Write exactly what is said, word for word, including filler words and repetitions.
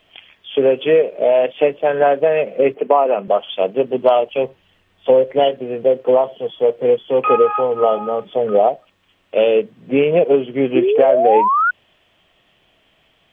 süreci e, seksenlerden itibaren başladı. Bu daha çok Sovyetler Birliği'nde Glasnost ve Perestroika reformlarından sonra e, dini özgürlüklerle